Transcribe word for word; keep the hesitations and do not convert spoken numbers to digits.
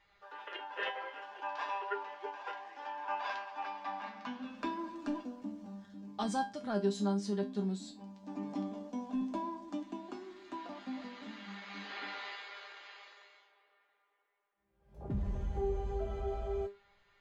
Azadlık Radyosu'ndan söylüyoruz.